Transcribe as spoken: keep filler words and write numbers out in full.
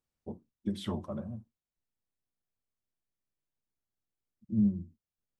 でしょうかね。うん。